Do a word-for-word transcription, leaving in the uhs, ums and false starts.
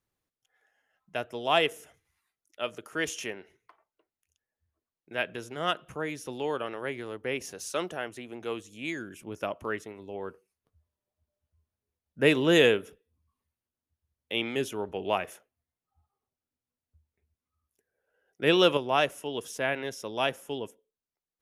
that the life of the Christian that does not praise the Lord on a regular basis, sometimes even goes years without praising the Lord, they live a miserable life. They live a life full of sadness, a life full of